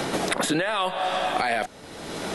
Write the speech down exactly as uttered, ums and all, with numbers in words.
So now I have